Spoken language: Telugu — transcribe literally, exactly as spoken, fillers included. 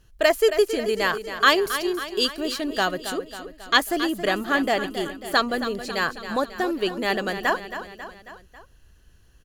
ప్రసిద్ధి చెందిన ఐన్స్టీన్ ఈక్వేషన్ కావచ్చు, అసలీ బ్రహ్మాండానికి సంబంధించిన మొత్తం విజ్ఞానమంతా